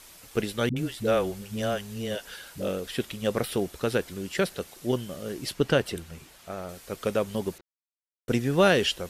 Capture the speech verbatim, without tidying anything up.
признаюсь, да, у меня не, э, все-таки не образцово-показательный участок, он э, испытательный. А так, когда много прививаешь, там,